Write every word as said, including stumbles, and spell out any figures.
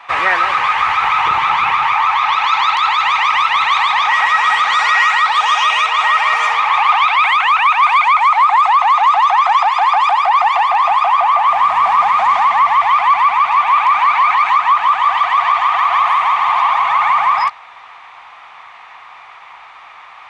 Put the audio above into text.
Mañana.